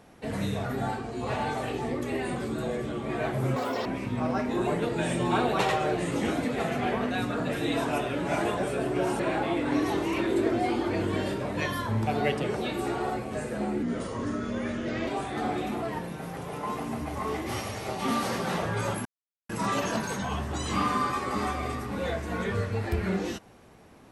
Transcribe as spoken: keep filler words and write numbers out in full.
Have a great day.